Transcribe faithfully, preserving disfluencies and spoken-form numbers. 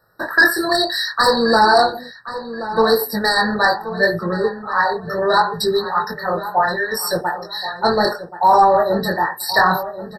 Personally, I love, I love Boyz two Men, like the group. I grew up doing a cappella choirs, so like I'm like all into that stuff.